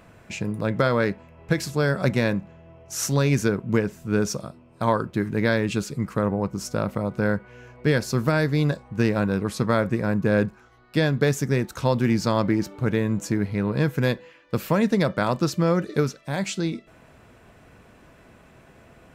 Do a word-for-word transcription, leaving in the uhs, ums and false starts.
Like, by the way, Pixel Flare, again, slays it with this art, dude. The guy is just incredible with the stuff out there. But yeah, Surviving the Undead, or Survive the Undead. Again, basically, it's Call of Duty Zombies put into Halo Infinite. The funny thing about this mode, it was actually